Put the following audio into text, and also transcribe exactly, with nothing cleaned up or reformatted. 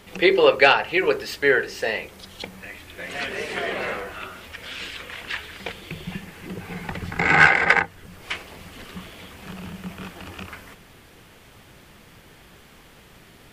People of God, hear what the Spirit is saying.